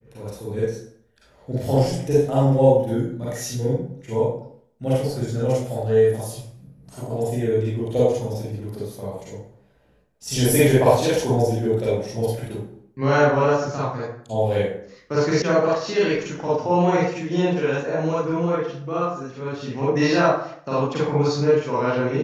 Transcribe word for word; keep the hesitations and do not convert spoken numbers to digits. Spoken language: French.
pour être honnête. On prend juste peut-être un mois ou deux maximum, tu vois. Moi, je pense que généralement, je prendrais. Enfin, si il faut commencer euh, début octobre, je commence début octobre, c'est pas grave, tu vois. Si je sais que je vais partir, je commence début octobre, je commence plus tôt. Ouais, voilà, c'est ça en fait. En vrai. Parce que si tu vas partir et que tu prends trois mois et que tu viens, tu restes un mois, deux mois et tu te barres, tu vois, tu... bon, déjà, ta rupture conventionnelle, tu l'auras jamais.